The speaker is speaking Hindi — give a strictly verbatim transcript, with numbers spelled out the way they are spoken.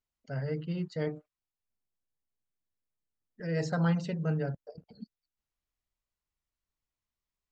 है कि चैट ऐसा माइंडसेट बन जाता है।